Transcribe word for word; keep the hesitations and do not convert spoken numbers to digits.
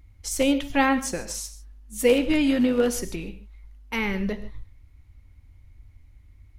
Saint Francis Xavier University, and